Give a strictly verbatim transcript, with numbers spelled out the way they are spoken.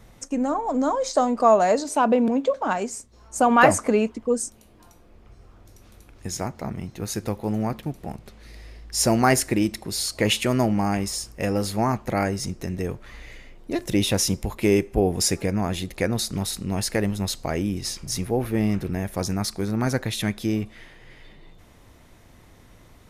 que não, não estão em colégio sabem muito mais, são mais então, críticos. Exatamente, você tocou num ótimo ponto. São mais críticos, questionam mais, elas vão atrás, entendeu? E é triste assim, porque, pô, você quer, a gente quer, nós, nós, nós queremos nosso país desenvolvendo, né, fazendo as coisas, mas a questão é que